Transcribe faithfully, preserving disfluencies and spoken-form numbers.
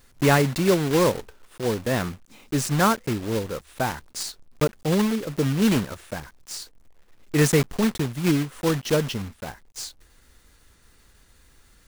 The ideal world, for them, is not a world of facts, but only of the meaning of facts. It is a point of view for judging facts.